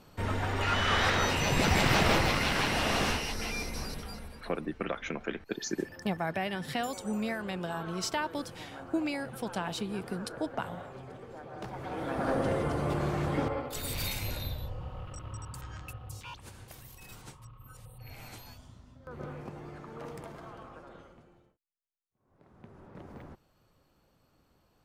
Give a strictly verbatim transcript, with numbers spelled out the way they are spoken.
For the production of electricity. Ja, waarbij dan geldt, hoe meer membranen je stapelt, hoe meer voltage je kunt opbouwen.